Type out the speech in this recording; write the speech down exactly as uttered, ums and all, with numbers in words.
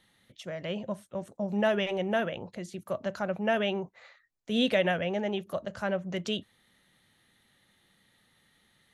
really, of, of, of knowing and knowing, because you've got the kind of knowing, the ego knowing, and then you've got the kind of the deep